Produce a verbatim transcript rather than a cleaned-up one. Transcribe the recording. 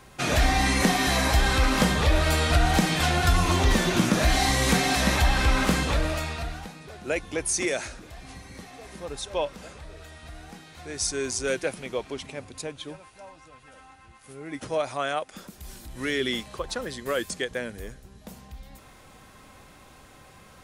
Lake Glacier, what a spot. This has uh, definitely got bush camp potential. We're really quite high up, really quite challenging road to get down here.